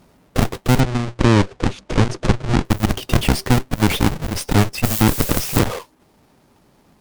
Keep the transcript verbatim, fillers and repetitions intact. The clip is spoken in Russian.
подготовленных проектов в транспортной, энергетической и научно-административных отраслях.